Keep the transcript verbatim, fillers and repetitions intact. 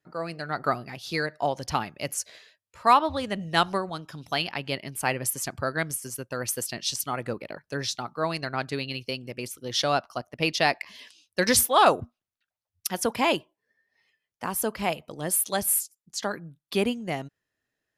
growing, they're not growing. I hear it all the time. It's probably the number one complaint I get inside of assistant programs is that their assistant's just not a go-getter. They're just not growing. They're not doing anything. They basically show up, collect the paycheck. They're just slow. That's okay. That's okay. But let's let's start getting them